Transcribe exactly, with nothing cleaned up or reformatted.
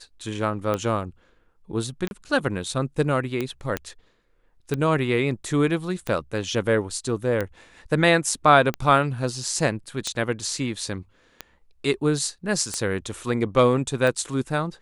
to Jean Valjean was a bit of cleverness on Thénardier's part. Thénardier intuitively felt that Javert was still there. The man spied upon has a scent which never deceives him. It was necessary to fling a bone to that sleuth-hound.